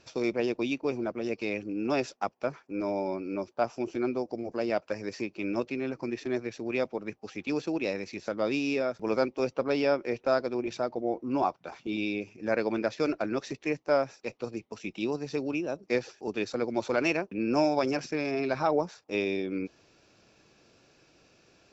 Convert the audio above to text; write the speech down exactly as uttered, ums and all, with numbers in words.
de Playa Coyico es una playa que no es apta, no, no está funcionando como playa apta, es decir, que no tiene las condiciones de seguridad por dispositivo de seguridad, es decir, salvavidas. Por lo tanto, esta playa está categorizada como no apta. Y la recomendación, al no existir estas, estos dispositivos de seguridad, es utilizarlo como solanera, no bañarse en las aguas, eh,